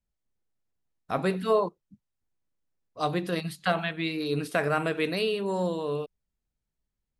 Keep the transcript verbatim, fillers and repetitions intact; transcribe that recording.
अभी तो अभी तो इंस्टा में भी इंस्टाग्राम में भी नहीं वो